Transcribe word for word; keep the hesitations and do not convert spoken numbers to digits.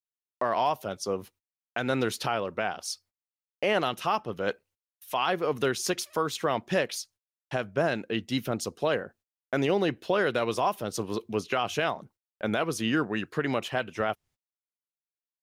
are offensive, and then there's Tyler Bass. And on top of it, five of their six first-round picks have been a defensive player. And the only player that was offensive was, was Josh Allen. And that was a year where you pretty much had to draft